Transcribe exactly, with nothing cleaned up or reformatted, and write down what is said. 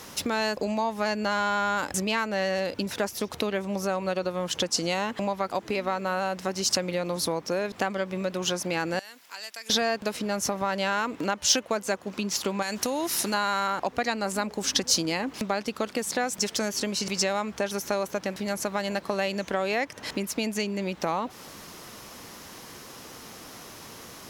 Mieliśmy umowę na zmianę infrastruktury w Muzeum Narodowym w Szczecinie. Umowa opiewa na dwadzieścia milionów złotych. Tam robimy duże zmiany, ale także dofinansowania, na przykład zakup instrumentów na Opera na Zamku w Szczecinie. Baltic Orchestra, dziewczyny, z którymi się widziałam, też dostały ostatnio finansowanie na kolejny projekt, więc między innymi to.